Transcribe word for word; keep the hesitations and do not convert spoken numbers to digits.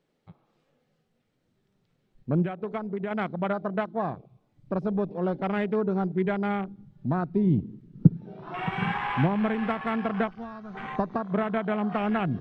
menjatuhkan pidana kepada terdakwa tersebut. Oleh karena itu dengan pidana mati, memerintahkan terdakwa tetap berada dalam tahanan